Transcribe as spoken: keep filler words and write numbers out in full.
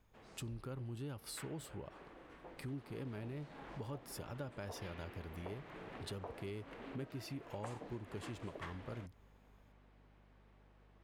چن کر مجھے افسوس ہوا کیونکہ میں نے بہت زیادہ پیسے ادا کر دیے جبکہ میں کسی اور پرکشش مقام پر